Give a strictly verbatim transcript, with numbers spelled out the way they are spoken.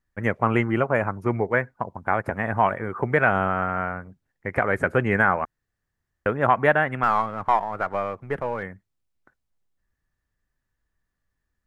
Và như Quang Linh Vlog hay hàng Du Mục ấy, họ quảng cáo chẳng lẽ họ lại không biết là cái kẹo đấy sản xuất như thế nào à? Giống như họ biết đấy nhưng mà họ, họ giả vờ không biết thôi.